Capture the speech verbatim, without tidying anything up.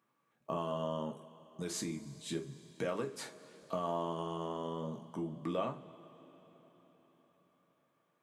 Um, let's see, Jabelit, uh, Gubla,